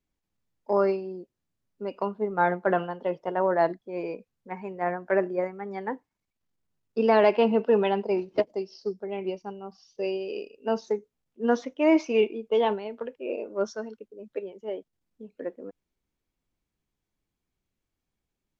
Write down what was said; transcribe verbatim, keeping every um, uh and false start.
Hoy me confirmaron para una entrevista laboral que me agendaron para el día de mañana. Y la verdad que es mi primera entrevista, estoy súper nerviosa, no sé, no sé, no sé qué decir y te llamé porque vos sos el que tiene experiencia ahí y espero que me...